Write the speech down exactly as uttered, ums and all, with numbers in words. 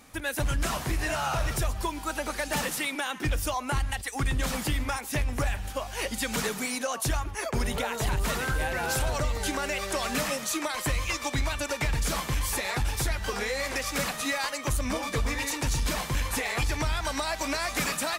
뜨면서 눈 높이들어 어디저 꿈꾸던 것과 다르지만 비로소 만났지 우린 영웅지망생 래퍼 이제 무대 위로 점 우리가 차세는 야라 서럽기만 했던 영웅지망생 일곱이만 들어가는 점생 셰플린 대신 내가 뒤하는 곳은 무대 위 미친 듯이 역대 이제 말만 말고 날개를 달